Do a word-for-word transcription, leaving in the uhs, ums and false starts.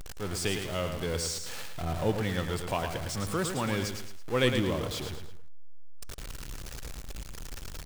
for the sake of this uh, opening of this podcast. And the first one is what I do well this year.